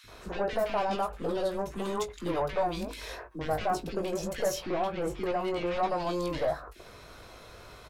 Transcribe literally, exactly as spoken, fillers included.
Donc on te passe par la marque, il y a une raison pour nous, il n'aurait pas envie. On va faire un petit peu de méditation, je vais essayer d'emmener les gens dans mon univers.